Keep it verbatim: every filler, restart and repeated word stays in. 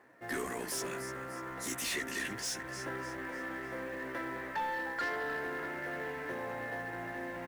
Gör olsa yetişebilir misin?